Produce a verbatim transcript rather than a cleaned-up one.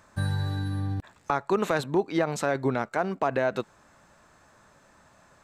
Akun Facebook yang saya gunakan pada tutorial